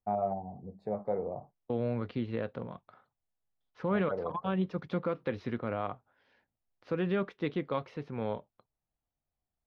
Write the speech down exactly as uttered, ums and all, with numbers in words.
ああ、めっちゃわかるわ。騒音が効いてる頭。そういうわのがたかるわかる。まにちょくちょくあったりするから、それでよくて結構アクセスも